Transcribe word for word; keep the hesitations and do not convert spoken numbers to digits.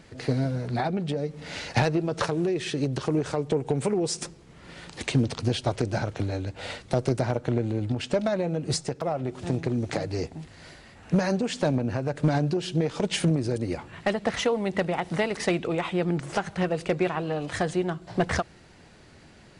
العام الجاي هذه ما تخليش يدخلوا يخلطوا لكم في الوسط. لكن ما تقدرش تعطي ظهرك تعطي ظهرك للمجتمع، لان الاستقرار اللي كنت نكلمك عليه ما عندوش ثمن، هذاك ما عندوش ما يخرجش في الميزانيه. ألا تخشون من تبعات ذلك سيد يحيى، من الضغط هذا الكبير على الخزينه؟ ما تخاف